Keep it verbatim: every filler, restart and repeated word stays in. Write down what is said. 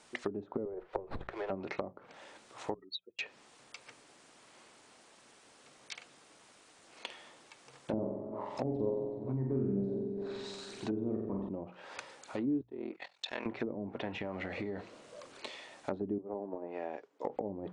for the square wave pulse to come in on the clock before the switch. Now, also, when you're building this, there's another point to note. I used a ten kilo ohm potentiometer here, as I do with all my uh, all my